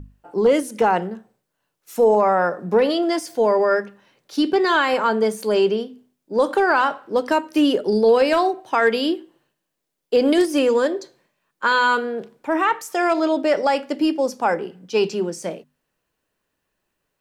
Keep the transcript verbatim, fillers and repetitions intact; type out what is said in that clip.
Liz Gunn for bringing this forward. Keep an eye on this lady. Look her up. Look up the Loyal Party in New Zealand. Um, perhaps they're a little bit like the People's Party, J T was saying.